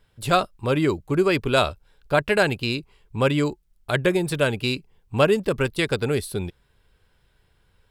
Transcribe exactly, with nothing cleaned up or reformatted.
ఝ మరియు కుడివైపులా కట్టడానికి మరియు అడ్డగించడానికి మరింత ప్రత్యేకతను ఇస్తుంది.